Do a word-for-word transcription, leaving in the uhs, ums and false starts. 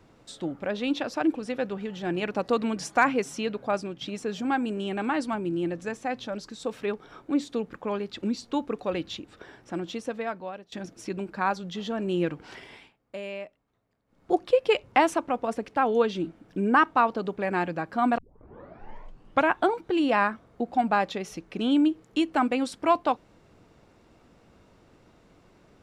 Estupro. A gente, a senhora inclusive é do Rio de Janeiro, está todo mundo estarrecido com as notícias de uma menina, mais uma menina, dezessete anos, que sofreu um estupro coletivo. Um estupro coletivo. Essa notícia veio agora, tinha sido um caso de janeiro. É, o que que essa proposta que está hoje na pauta do plenário da Câmara para ampliar o combate a esse crime e também os protocolos